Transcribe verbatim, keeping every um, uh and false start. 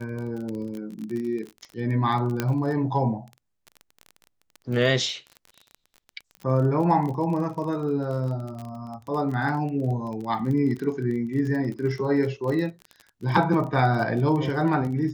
آه بي يعني مع اللي هم ايه مقاومة. ماشي. فاللي هو مع المقاومة ده فضل آه فضل معاهم و- وعمالين يقتلوا في الإنجليز، يعني يقتلوا شوية شوية لحد ما بتاع اللي هو شغال مع الإنجليز